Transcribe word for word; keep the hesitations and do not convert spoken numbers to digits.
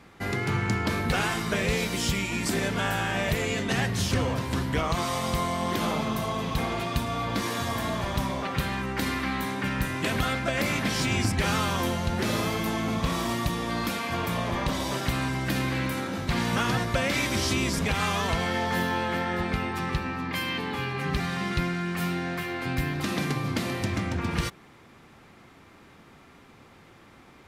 My baby, she's M I A, and that's short for gone. Yeah, my baby, she's gone. My baby, she's gone.